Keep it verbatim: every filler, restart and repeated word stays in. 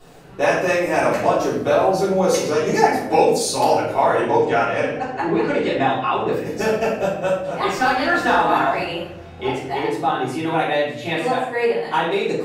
That thing had a bunch of bells and whistles. You guys both saw the car. You both got in it. We couldn't get Mel out of it. It's not yours now, Mel. It's, it's Bonnie's. You know what? I got a chance. She looks great in it. I made the